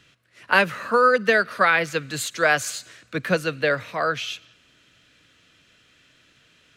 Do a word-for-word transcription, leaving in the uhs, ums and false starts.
I've heard their cries of distress because of their harsh